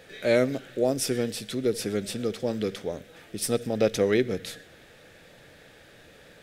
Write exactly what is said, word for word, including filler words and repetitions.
M one seventy-two dot seventeen dot one dot one. It's not mandatory, but